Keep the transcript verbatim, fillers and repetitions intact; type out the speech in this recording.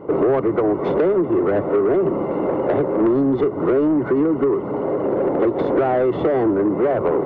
The water don't stand here after rain. That means it rains real good. Takes dry sand and gravel